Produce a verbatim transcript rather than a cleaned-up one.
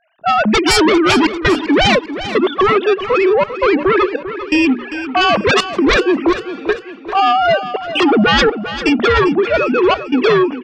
The game is ready to go. The score is twenty-one fourteen. Uh, Isabel, we gotta do what we do.